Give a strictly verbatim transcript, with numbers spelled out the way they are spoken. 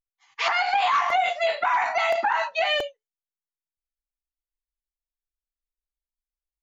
And the others be birthday pumpkins!